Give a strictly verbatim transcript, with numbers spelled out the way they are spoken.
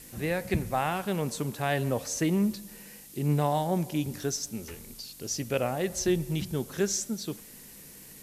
wirken, waren und zum Teil noch sind, enorm gegen Christen sind. Dass sie bereit sind, nicht nur Christen zu